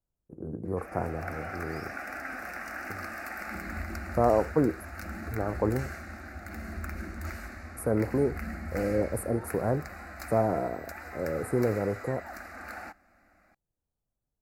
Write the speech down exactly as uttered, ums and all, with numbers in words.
يرفع لها يعني. فقل نعم قل لي سامحني أسألك سؤال، ففي نظرك